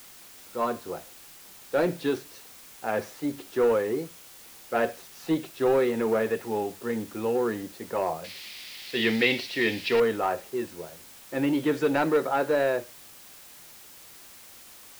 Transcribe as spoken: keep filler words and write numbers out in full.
God's way. Don't just uh, seek joy, but seek joy in a way that will bring glory to God. So you're meant to enjoy life His way. And then he gives a number of other